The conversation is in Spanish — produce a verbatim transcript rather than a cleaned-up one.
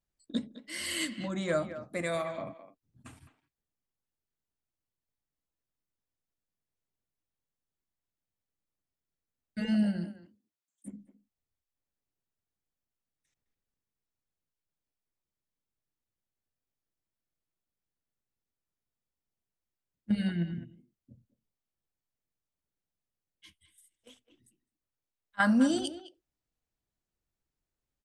Murió, pero mm, mm. A mí